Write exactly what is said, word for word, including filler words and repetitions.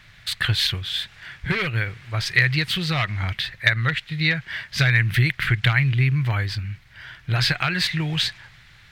Christus. Höre, was er dir zu sagen hat. Er möchte dir seinen Weg für dein Leben weisen. Lasse alles los,